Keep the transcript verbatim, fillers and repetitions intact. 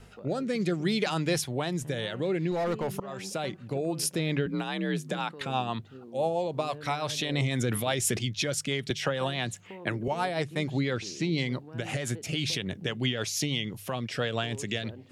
One thing to read on this Wednesday, I wrote a new article for our site, gold standard niners dot com, all about Kyle Shanahan's advice that he just gave to Trey Lance and why I think we are seeing the hesitation that we are seeing from Trey Lance again.